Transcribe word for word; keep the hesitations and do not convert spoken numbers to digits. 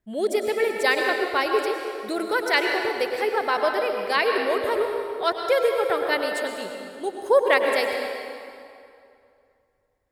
ମୁଁ ଯେତେବେଳେ ଜାଣିବାକୁ ପାଇଲି ଯେ ଦୁର୍ଗ ଚାରିପଟ ଦେଖାଇବା ବାବଦରେ ଗାଇଡ୍ ମୋଠାରୁ ଅତ୍ୟଧିକ ଟଙ୍କା ନେଇଛନ୍ତି, ମୁଁ ଖୁବ୍ ରାଗି ଯାଇଥିଲି।